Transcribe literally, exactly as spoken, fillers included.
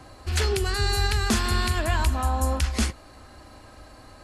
tomorrow.